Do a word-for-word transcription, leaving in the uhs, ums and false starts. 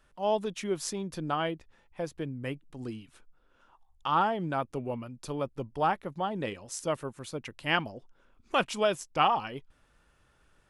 All that you have seen tonight has been make-believe. I'm not the woman to let the black of my nails suffer for such a camel, much less die.